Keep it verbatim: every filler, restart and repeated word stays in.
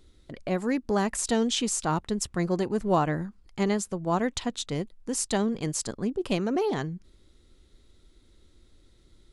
At every black stone she stopped and sprinkled it with water, and as the water touched it, the stone instantly became a man.